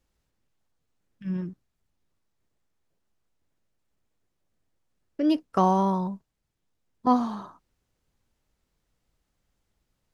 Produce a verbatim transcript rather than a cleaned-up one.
음. 그니까. 아,